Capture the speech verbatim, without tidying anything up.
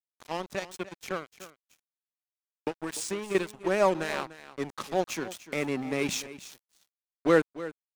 context of the church. But we're seeing it as well now in cultures and in nations, where